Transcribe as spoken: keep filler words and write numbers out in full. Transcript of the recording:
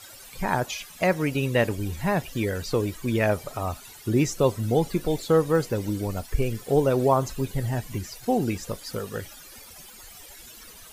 catch everything that we have here. So if we have a list of multiple servers that we want to ping all at once, we can have this full list of servers.